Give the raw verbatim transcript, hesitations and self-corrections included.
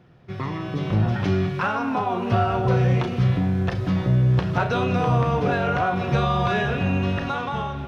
I'm on my way. I don't know where I'm going.